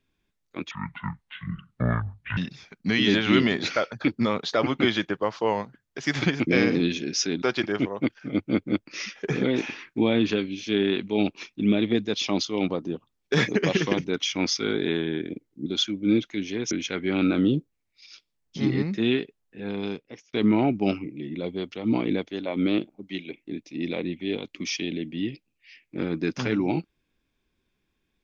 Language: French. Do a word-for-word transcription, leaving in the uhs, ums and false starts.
quand tu Oui, oui, j'ai joué, mais je t'a- non, je t'avoue que j'étais pas fort, hein. Est-ce que toi, euh, Oui, je sais. toi, tu étais fort? Oui, ouais, j'ai, j'ai- bon, il m'arrivait d'être chanceux, on va dire. Euh, Parfois d'être chanceux. Et le souvenir que j'ai, c'est que j'avais un ami qui Mhm. était euh, extrêmement bon. Il il avait vraiment, il avait la main habile. Il était, il arrivait à toucher les billes euh, de très Mhm. loin.